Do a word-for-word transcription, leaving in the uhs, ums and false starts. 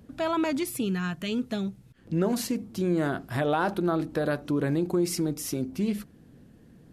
pela medicina até então. Não se tinha relato na literatura nem conhecimento científico